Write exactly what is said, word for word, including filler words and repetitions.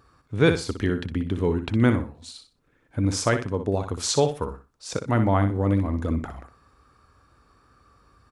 This appeared to be devoted to minerals, and the sight of a block of sulfur set my mind running on gunpowder.